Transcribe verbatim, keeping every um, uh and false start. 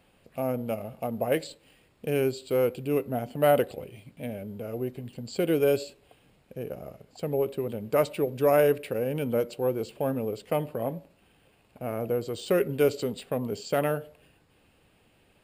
on, uh, on bikes is uh, to do it mathematically. And uh, we can consider this a, uh, similar to an industrial drivetrain, and that's where this formula has come from. Uh, there's a certain distance from the center